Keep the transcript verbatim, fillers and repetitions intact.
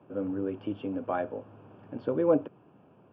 of them really teaching the Bible. And so we went